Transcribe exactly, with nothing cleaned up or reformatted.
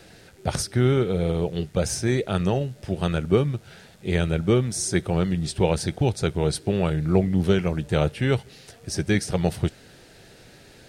parce que euh, on passait un an pour un album, et un album c'est quand même une histoire assez courte, ça correspond à une longue nouvelle en littérature, et c'était extrêmement frustrant.